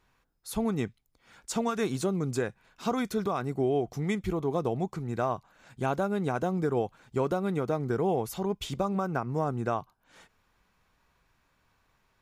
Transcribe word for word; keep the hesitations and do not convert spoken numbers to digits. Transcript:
성우님, 청와대 이전 문제 하루 이틀도 아니고 국민 피로도가 너무 큽니다. 야당은 야당대로, 여당은 여당대로 서로 비방만 난무합니다.